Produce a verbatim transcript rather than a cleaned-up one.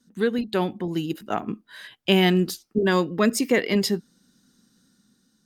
really don't believe them. And, you know, once you get into